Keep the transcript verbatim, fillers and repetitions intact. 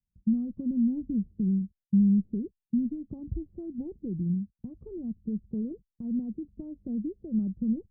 নয় কোনো movie scene নিমিশেই নিজের কণ্ঠস্বর বদলে দিন। এখন অ্যাড প্রেস করুন আর ম্যাজিক ভয়েস সার্ভিসের মাধ্যমে